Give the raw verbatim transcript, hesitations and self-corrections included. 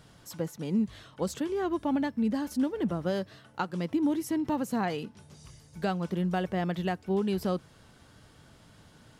බැස්මෙන් ඔස්ට්‍රේලියාව පමණක් නිදහස් නොවන බව අගමැති මොරිසන් පවසයි. ගංවතුරින් බලපෑමට ලක් වූ නිව් සවුත්